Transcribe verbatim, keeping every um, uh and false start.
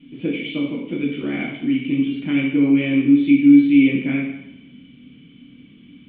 set yourself up for the draft where you can just kind of go in loosey-goosey and kind of